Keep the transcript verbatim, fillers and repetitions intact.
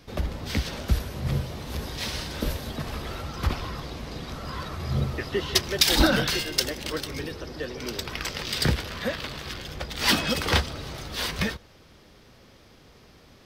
If this shipment will make it in the next twenty minutes, I'm telling you.